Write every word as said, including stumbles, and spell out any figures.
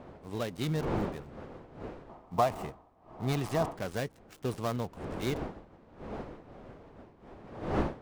Владимир Губин. Баффи, нельзя сказать, что звонок в дверь